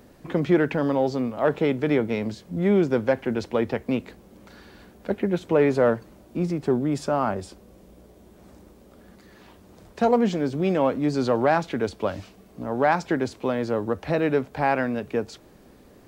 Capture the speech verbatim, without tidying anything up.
Computer terminals and arcade video games use the vector display technique. Vector displays are easy to resize. Television as we know it uses a raster display. A raster display is a repetitive pattern that gets